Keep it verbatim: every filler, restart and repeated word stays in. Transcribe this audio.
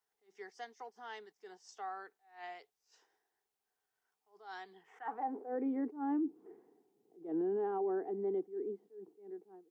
If you're Central Time, it's going to start at, hold on, seven thirty your time. Again, in an hour. And then if you're Eastern Standard Time,